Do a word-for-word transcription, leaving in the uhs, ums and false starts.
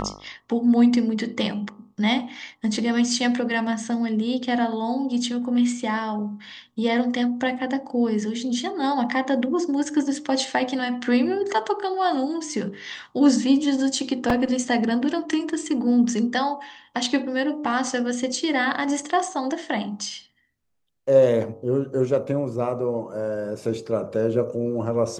por muito e muito tempo, né? Antigamente tinha programação ali que era longa e tinha o comercial, e era um tempo para cada coisa. Hoje em dia não, a cada duas músicas do Spotify que não é premium, tá tocando um anúncio. Os vídeos do TikTok e do Instagram duram trinta segundos, então acho que o primeiro passo é você tirar a distração da frente. É, eu, eu já tenho usado é, essa estratégia com relação